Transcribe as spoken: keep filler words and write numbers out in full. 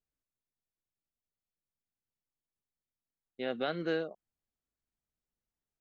Ya ben de